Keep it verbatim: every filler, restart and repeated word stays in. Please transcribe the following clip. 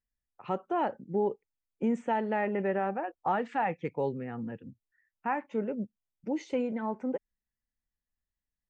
Hatta bu insellerle beraber alfa erkek olmayanların her türlü bu şeyin altında